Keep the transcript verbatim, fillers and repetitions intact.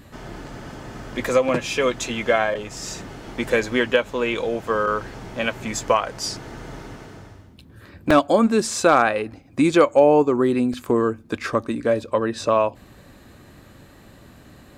because I want to show it to you guys, because we are definitely over in a few spots. Now on this side, these are all the ratings for the truck that you guys already saw.